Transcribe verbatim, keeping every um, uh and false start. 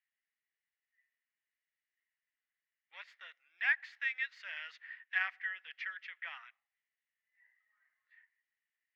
What's the next thing it says after the church of God?